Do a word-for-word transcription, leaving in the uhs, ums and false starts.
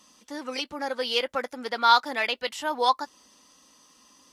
விழிப்புணர்வு ஏற்படுத்தும் விதமாக நடைபெற்ற வாக்க